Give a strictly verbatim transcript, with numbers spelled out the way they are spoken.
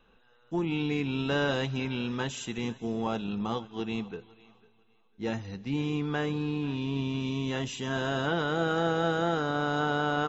قل لله المشرق والمغرب يهدي من يشاء